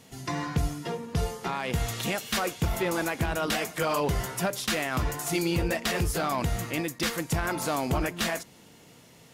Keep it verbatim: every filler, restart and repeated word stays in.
I can't fight the feeling, I gotta let go. Touchdown, see me in the end zone, in a different time zone, wanna catch